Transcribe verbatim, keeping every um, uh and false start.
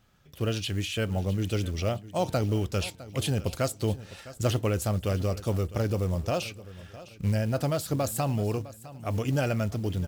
które rzeczywiście mogą być dość duże. O oknach był też odcinek podcastu, zawsze polecamy tutaj dodatkowy prajdowy montaż. Natomiast chyba sam mur, albo inne elementy budynku